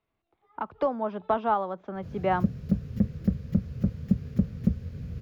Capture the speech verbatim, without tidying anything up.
а кто может пожаловаться на тебя